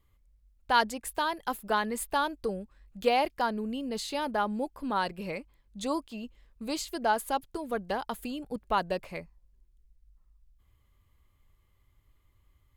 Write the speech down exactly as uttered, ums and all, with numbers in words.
Tajikistan Afghanistan ਤੋਂ ਗ਼ੈਰ ਕਾਨੂੰਨੀ ਨਸ਼ਿਆਂ ਦਾ ਮੁੱਖ ਮਾਰਗ ਹੈ, ਜੋ ਕਿ ਵਿਸ਼ਵ ਦਾ ਸਭ ਤੋਂ ਵੱਡਾ ਅਫੀਮ ਉਤਪਾਦਕ ਹੈ।